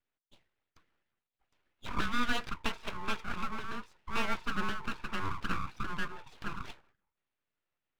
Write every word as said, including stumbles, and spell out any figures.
A medida que pasan los volúmenes, nuevos elementos se van introduciendo en la historia.